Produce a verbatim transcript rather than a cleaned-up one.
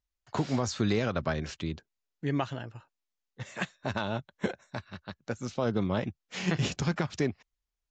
Gucken, was für Leere dabei entsteht. Wir machen einfach. Das ist voll gemein. Ich drücke auf den,